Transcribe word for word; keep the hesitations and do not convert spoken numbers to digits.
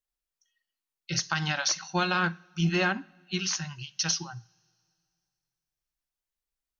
Espainiara zihoala bidean hil zen itsasoan.